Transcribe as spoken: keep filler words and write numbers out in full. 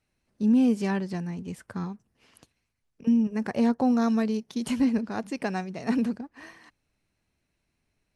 イメージあるじゃないですか。うん、なんかエアコンがあんまり効いてないのか暑いかなみたいなのとか。